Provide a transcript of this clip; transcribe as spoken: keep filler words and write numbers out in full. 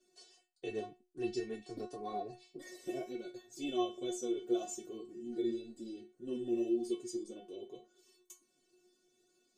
ed è leggermente andata male. Eh, eh beh, sì, no, questo è il classico, ingredienti non monouso che si usano poco.